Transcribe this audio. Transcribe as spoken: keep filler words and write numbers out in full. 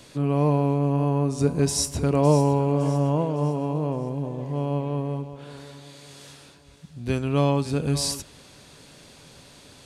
راز استراب دل راز است